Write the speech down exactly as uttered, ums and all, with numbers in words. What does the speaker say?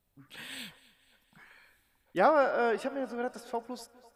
Ja, aber äh, ich habe mir so gedacht, dass V Plus